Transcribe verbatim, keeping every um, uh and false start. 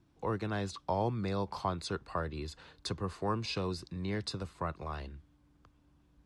organized all-male concert parties to perform shows near to the front line.